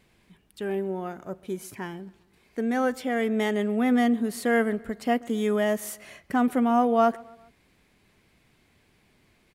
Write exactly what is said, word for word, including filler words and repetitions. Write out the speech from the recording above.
during war or peacetime. The military men and women who serve and protect the U S come from all walks